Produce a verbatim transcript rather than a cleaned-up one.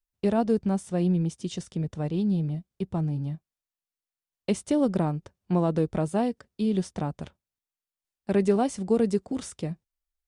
и радует нас своими мистическими творениями и поныне. Эстела Грант, молодой прозаик и иллюстратор. Родилась в городе Курске.